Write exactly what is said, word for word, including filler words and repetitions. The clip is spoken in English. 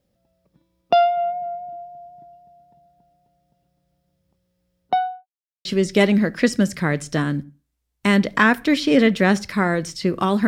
She was getting her Christmas cards done, and after she had addressed cards to all her